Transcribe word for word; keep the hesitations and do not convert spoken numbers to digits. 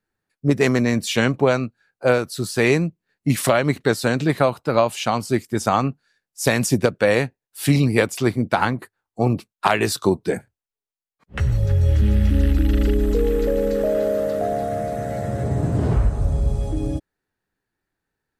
mit Eminenz Schönborn äh, zu sehen. Ich freue mich persönlich auch darauf. Schauen Sie sich das an. Seien Sie dabei. Vielen herzlichen Dank und alles Gute.